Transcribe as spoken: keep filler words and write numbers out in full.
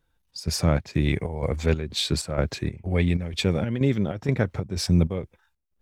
society or a village society where you know each other. I mean, even I think I put this in the book.